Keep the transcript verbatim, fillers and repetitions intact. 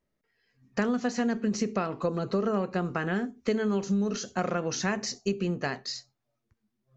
Tant la façana principal com la torre del campanar tenen els murs arrebossats i pintats.